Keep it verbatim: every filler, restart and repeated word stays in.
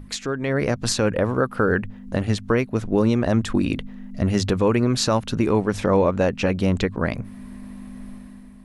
extraordinary episode ever occurred than his break with William M. Tweed and his devoting himself to the overthrow of that gigantic ring.